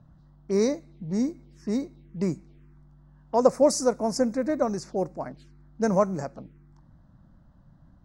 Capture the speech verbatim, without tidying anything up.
A, B, C, D. All the forces are concentrated on these four points. Then what will happen?